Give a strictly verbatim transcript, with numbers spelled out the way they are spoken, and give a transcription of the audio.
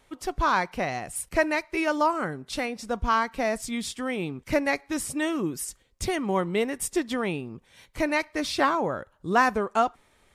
to podcasts. Connect the alarm. Change the podcast you stream. Connect the snooze. ten more minutes to dream. Connect the shower. Lather up